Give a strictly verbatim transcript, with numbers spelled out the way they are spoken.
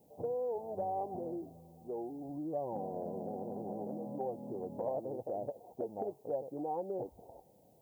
Don't I make so long? There's more to it, boy. Let's fix that, you know what I mean?